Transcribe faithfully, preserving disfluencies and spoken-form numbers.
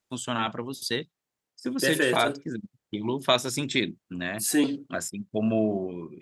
funcionar para você, se você Perfeito. de fato quiser que aquilo faça sentido, né? Sim. Assim como